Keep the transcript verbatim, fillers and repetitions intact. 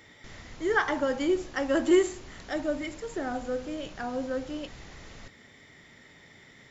you know I got this I got this I got this cause when I was working I was working